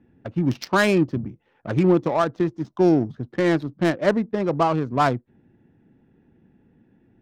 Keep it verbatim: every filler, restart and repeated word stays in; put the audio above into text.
Like he was trained to be. Like he went to artistic schools. His parents was parents. Everything about his life